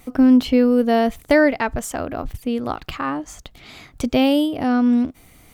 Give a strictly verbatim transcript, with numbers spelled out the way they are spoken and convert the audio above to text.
Welcome to the third episode of the Lotcast. Today, um,